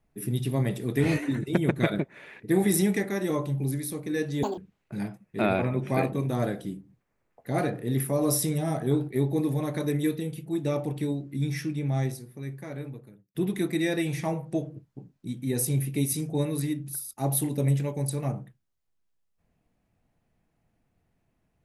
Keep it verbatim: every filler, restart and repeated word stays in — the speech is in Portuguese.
definitivamente. Eu tenho um vizinho, cara. Eu tenho um vizinho que é carioca, inclusive, só que ele é de lá, né? Ele mora Ah, no quarto sei. andar aqui. Cara, ele fala assim: ah, eu, eu quando vou na academia eu tenho que cuidar porque eu incho demais. Eu falei: caramba, cara. Tudo que eu queria era inchar um pouco. E, e assim, fiquei cinco anos e absolutamente não aconteceu nada.